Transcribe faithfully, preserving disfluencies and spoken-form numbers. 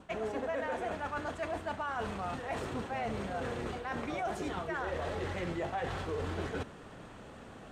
È così bella la sede da quando c'è questa palma, è stupenda, la biocittà. È in viaggio.